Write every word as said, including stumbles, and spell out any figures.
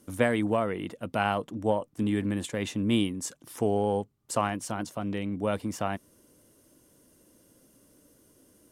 very worried about what the new administration means for science, science funding, working science.